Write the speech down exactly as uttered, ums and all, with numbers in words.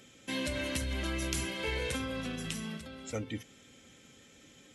Sanctification.